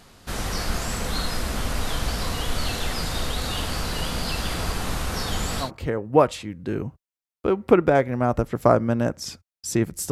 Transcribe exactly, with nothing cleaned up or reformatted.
I don't care what you do. But put it back in your mouth after five minutes. See if it's still